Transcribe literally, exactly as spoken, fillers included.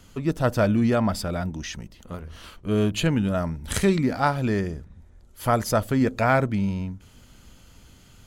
یه تتلویی هم مثلا گوش میدیم. آره. چه میدونم خیلی اهل فلسفه غربیم،